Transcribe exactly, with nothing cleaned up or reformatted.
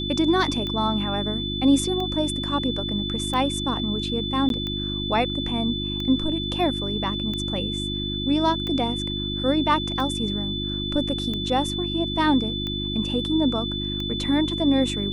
It did not take long, however, and he soon replaced the copybook in the precise spot in which he had found it, wiped the pen, and put it carefully back in its place, relocked the desk, hurried back to Elsie's room, put the key just where he had found it, and taking the book, returned to the nursery